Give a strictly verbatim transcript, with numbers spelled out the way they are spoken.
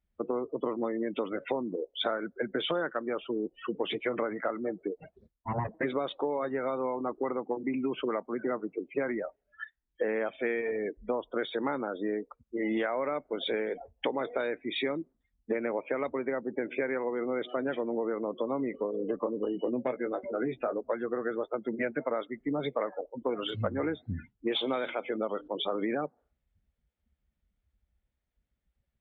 otro, otros movimientos de fondo. O sea, el, el P S O E ha cambiado su, su posición radicalmente. El País Vasco ha llegado a un acuerdo con Bildu sobre la política penitenciaria eh, hace dos, tres semanas y, y ahora pues eh, toma esta decisión de negociar la política penitenciaria del Gobierno de España con un gobierno autonómico y con, con un partido nacionalista, lo cual yo creo que es bastante humillante para las víctimas y para el conjunto de los españoles, y es una dejación de responsabilidad.